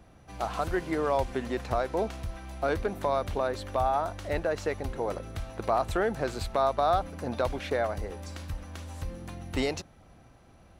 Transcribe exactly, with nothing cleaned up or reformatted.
a hundred-year-old billiard table, open fireplace, bar and a second toilet. The bathroom has a spa bath and double shower heads. The